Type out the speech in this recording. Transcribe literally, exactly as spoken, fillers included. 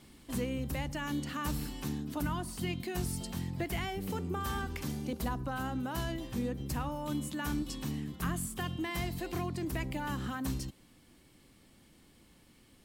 Seebett an Haf von Ostseeküst bet elf und Mark. Die Plappermöll hürt Tau uns Land. Astat Mehl für Brot in Bäckerhand.